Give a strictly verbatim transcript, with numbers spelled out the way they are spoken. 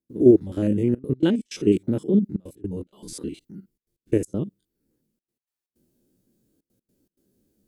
oben reinhängen und leicht schräg nach unten auf den Mund ausrichten. Besser?